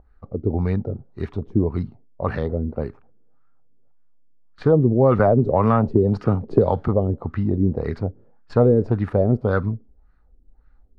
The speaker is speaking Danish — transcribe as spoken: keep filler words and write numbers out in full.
og dokumenter efter tyveri og et hackerangreb. Selvom du bruger alverdens online tjenester til at opbevare en kopi af dine data, så er det altså de færreste af dem,